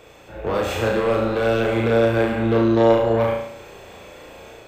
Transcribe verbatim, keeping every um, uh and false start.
وأشهد أن لا إله إلا الله وحده